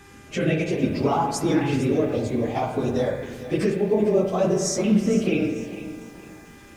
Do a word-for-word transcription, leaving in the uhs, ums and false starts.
Your negativity drops, the energy of the aura as you are halfway there. Because we're going to apply the same thinking